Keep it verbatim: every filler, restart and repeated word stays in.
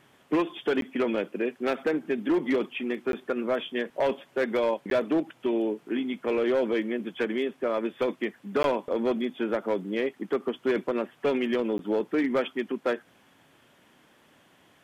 plus cztery kilometry. Następny drugi odcinek to jest ten właśnie od tego wiaduktu linii kolejowej między Czerwińskiem a Wysokiem do obwodnicy zachodniej i to kosztuje ponad sto milionów złotych i właśnie tutaj